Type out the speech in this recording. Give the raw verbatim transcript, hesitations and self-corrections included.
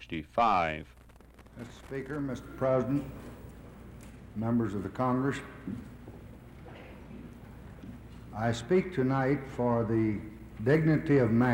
sixty-five. Mister Speaker, Mister President, members of the Congress, I speak tonight for the dignity of man.